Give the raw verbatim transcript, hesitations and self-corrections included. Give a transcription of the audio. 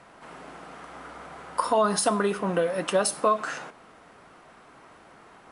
calling somebody from the address book.